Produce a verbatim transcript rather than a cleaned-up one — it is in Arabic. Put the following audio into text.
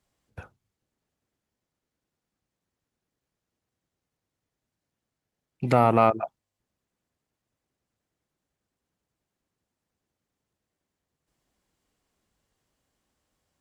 لا لا لا.